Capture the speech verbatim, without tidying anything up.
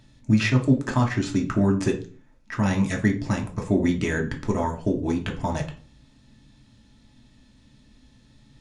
We shuffled cautiously towards it, trying every plank before we dared to put our whole weight upon it.